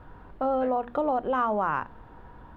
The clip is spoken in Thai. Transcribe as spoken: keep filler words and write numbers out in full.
เออรถก็รถเราอ่ะ